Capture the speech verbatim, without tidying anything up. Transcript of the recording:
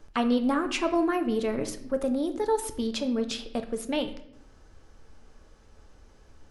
I need not trouble my readers with the neat little speech in which it was made.